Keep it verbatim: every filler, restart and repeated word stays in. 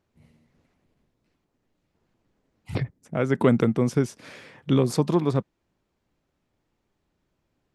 Haz de cuenta, entonces los otros los